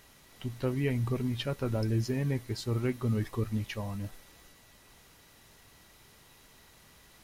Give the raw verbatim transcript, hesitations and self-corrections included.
Tuttavia incorniciata da lesene che sorreggono il cornicione.